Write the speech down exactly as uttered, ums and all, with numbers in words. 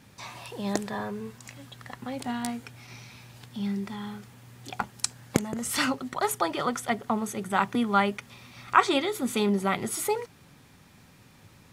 And um, I've got my bag, and uh, yeah. And then this, this blanket looks like almost exactly like, actually it is the same design. It's the same